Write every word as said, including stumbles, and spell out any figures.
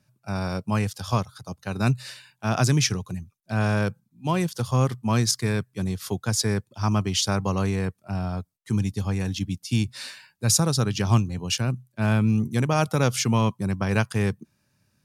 ماه افتخار خطاب کردن. از همین شروع کنیم. ماه افتخار ماهی است که یعنی فوکس همه بیشتر بالای کمیونیتی های ال جی بی تی در سراسر جهان می باشه. یعنی به هر طرف شما یعنی بیرق